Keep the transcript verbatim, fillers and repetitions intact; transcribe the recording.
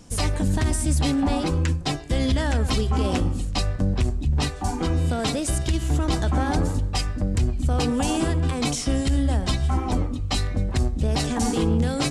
Sacrifices we made, the love we gave, for this gift from above, for real and true love, there can be no